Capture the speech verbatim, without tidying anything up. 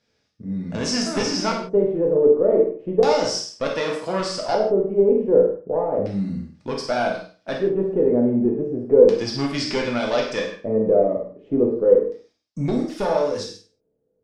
Mm. And this is this is not to say she doesn't look great. She does. But they, of course, also de-aged her. Why? Mm. Looks bad. I, just, just kidding. I mean, this is good. This movie's good, and I liked it. And uh, she looks great. Moonfall is